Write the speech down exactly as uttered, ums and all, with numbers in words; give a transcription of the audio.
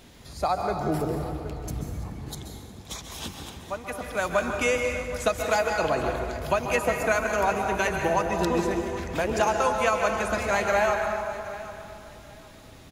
साथ में घूम रहे हैं। वन के सब्सक्राइब वन के सब्सक्राइबर करवाइए, वन के सब्सक्राइबर करवा दीजिए गाइस बहुत ही जल्दी से। मैं चाहता हूं कि आप वन के सब्सक्राइब कराएं।